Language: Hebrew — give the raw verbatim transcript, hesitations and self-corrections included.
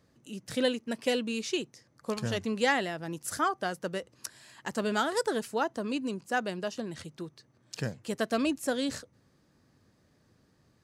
היא התחילה להתנקל בי אישית. כל פעם שהייתי מגיעה אליה, ואני צריכה אותה, אז אתה, ב... אתה במערכת הרפואה תמיד נמצא בעמדה של נחיתות. כן. כי אתה תמיד צריך